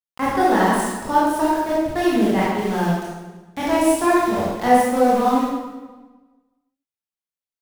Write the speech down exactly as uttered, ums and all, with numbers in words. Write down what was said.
At the last, Claude saw him plainly that he loved, and I startled as for a long